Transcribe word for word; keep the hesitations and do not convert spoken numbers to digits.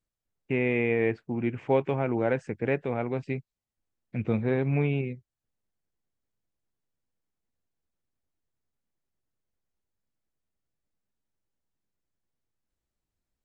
que descubrir fotos a lugares secretos, algo así. Entonces es muy,